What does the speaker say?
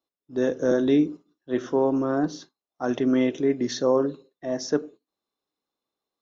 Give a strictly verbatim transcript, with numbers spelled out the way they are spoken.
The early reformers ultimately dissolved as a